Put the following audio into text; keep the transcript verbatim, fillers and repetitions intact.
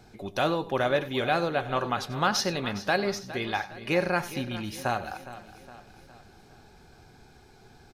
ejecutado por haber violado las normas más elementales de la guerra civilizada.